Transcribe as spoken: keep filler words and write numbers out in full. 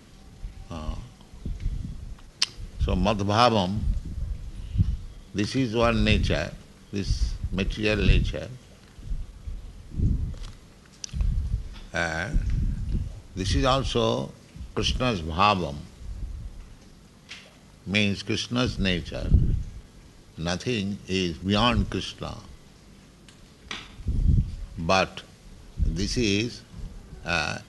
Uh, so madbhavam, this is one nature, this material nature, and this is also Krishna's bhavam, means Krishna's nature. Nothing is beyond Krishna. But this is uh,